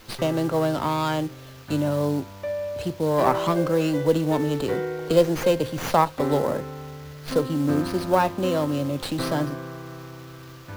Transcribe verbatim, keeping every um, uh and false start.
famine going on, you know, people are hungry, what do you want me to do? It doesn't say that he sought the Lord. So he moves his wife Naomi and their two sons